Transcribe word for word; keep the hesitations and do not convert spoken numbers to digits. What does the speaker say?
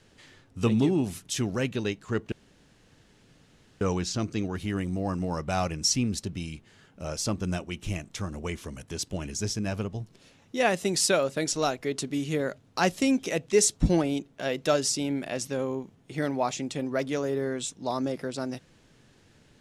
The Thank move you. to regulate crypto is something we're hearing more and more about, and seems to be uh, something that we can't turn away from at this point. Is this inevitable? Yeah, I think so. Thanks a lot. Great to be here. I think at this point, uh, it does seem as though here in Washington, regulators, lawmakers on the